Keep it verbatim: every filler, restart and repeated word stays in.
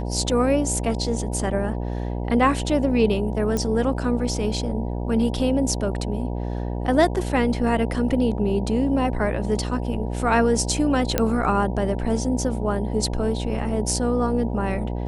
stories, sketches, et cetera, and after the reading there was a little conversation when he came and spoke to me. I let the friend who had accompanied me do my part of the talking, for I was too much overawed by the presence of one whose poetry I had so long admired